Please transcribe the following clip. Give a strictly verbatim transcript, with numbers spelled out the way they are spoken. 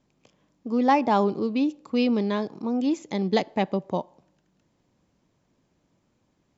Gulai Daun Ubi Kuih Manggis and Black Pepper Pork